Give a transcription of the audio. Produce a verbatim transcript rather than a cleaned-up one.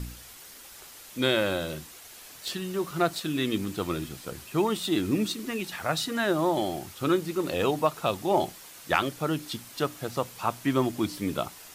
네. 칠육일칠 님이 문자 보내주셨어요. 효은씨, 음식 내기 잘하시네요. 저는 지금 애호박하고 양파를 직접 해서 밥 비벼 먹고 있습니다.